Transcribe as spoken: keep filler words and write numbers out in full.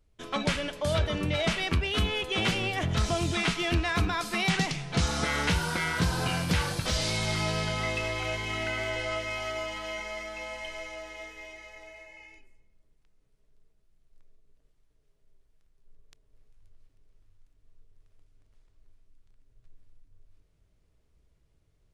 I was an ordinary being, but with you now, my baby.